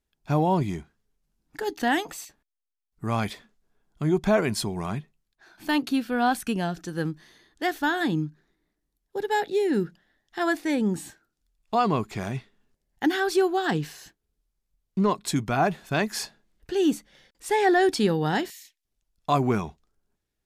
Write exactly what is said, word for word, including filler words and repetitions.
How are you? Good, thanks. Right. Are your parents all right? Thank you for asking after them. They're fine. What about you? How are things? I'm okay. And how's your wife? Not too bad, thanks. Please, say hello to your wife. I will.